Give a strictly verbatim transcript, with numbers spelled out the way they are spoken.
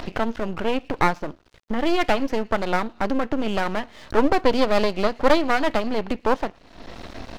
become from great to awesome. நிறைய time save பண்ணலாம். அது மட்டும் இல்லாம ரொம்ப பெரிய வேலைகளை குறைவான டைம்ல எப்படி பெர்ஃபெக்ட்